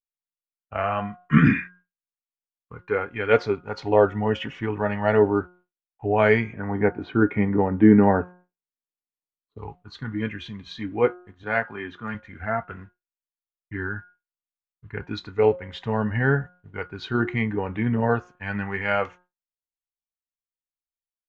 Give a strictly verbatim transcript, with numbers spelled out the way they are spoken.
Um, but uh, yeah, that's a that's a large moisture field running right over Hawaii, and we got this hurricane going due north. So it's going to be interesting to see what exactly is going to happen here. We've got this developing storm here. We've got this hurricane going due north, and then we have